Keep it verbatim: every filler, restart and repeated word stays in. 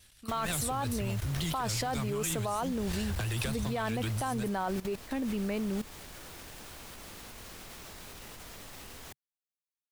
ਮਾਰਕਸਵਾਦ ਨੇ ਭਾਸ਼ਾ ਦੀ ਉਹ ਸਵਾਲ ਨੂੰ ਵੀ ਵਿਗਿਆਨਕ ਢੰਗ ਨਾਲ ਵੇਖਣ ਦੀ ਮੈਨੂੰ